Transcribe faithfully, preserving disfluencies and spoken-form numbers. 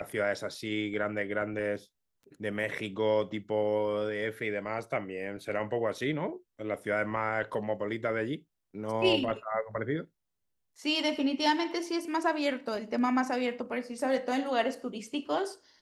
ciudades así grandes, grandes de México, tipo D F y demás, también será un poco así, ¿no? En las ciudades más cosmopolitas de allí, ¿no sí. pasa algo parecido? Sí, definitivamente sí es más abierto, el tema más abierto, por decir, sobre todo en lugares turísticos.